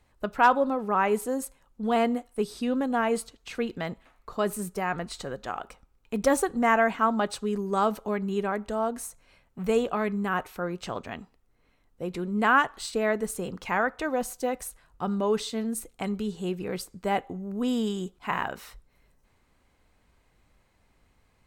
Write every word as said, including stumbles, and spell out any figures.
The problem arises when the humanized treatment causes damage to the dog. It doesn't matter how much we love or need our dogs, they are not furry children. They do not share the same characteristics, emotions, and behaviors that we have.